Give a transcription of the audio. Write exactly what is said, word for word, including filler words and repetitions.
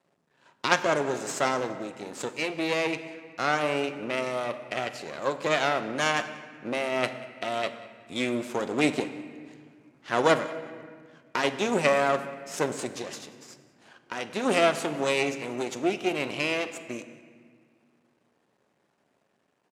I thought it was a solid weekend. So N B A, I ain't mad at you. Okay, I'm not mad at you for the weekend. However, I do have some suggestions. I do have some ways in which we can enhance the